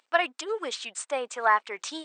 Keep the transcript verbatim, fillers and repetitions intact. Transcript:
But I do wish you'd stay till after tea.